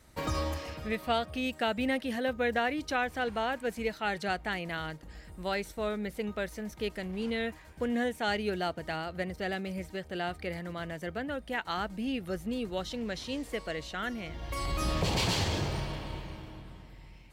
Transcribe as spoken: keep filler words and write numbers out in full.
वफाकी काबीना की हलफ बर्दारी, चार साल बाद वज़ीर ख़ारजा तैनात। वॉइस फॉर मिसिंग पर्सनस के कन्वीनर पुन्नल सारियो लापता। वेनेजुएला में हिज़्ब इख्तिलाफ के रहनुमा नज़रबंद। और क्या आप भी वज़नी वॉशिंग मशीन से परेशान हैं?